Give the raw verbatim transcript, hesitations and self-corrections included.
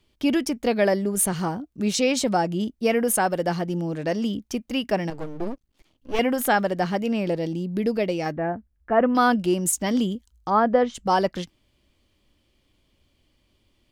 ಕಿರುಚಿತ್ರಗಳಲ್ಲೂ ಸಹ, ವಿಶೇಷವಾಗಿ ಎರಡು ಸಾವಿರದ ಹದಿಮೂರರಲ್ಲಿ ಚಿತ್ರೀಕರಣಗೊಂಡು, ಎರಡು ಸಾವಿರದ ಹದಿನೇಳರಲ್ಲಿ ಬಿಡುಗಡೆಯಾದ ಕರ್ಮ ಗೇಮ್ಸ್‌ನಲ್ಲಿ ಆದರ್ಶ್ ಬಾಲಕೃಷ್ಣ